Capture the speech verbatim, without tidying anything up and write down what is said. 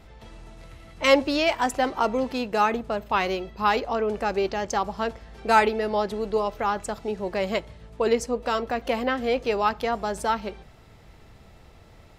MPa Aslam Abro की गाड़ी पर फायरिंग, भाई और उनका बेटा जाबहक, गाड़ी में मौजूद दो अफराद जख्मी हो गए हैं। पुलिस हुक्काम का कहना है कि वाक़या बज़ाहिर